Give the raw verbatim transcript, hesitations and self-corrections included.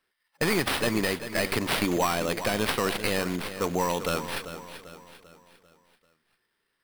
I think it's, I mean, I, I can see why, like, dinosaurs and the world of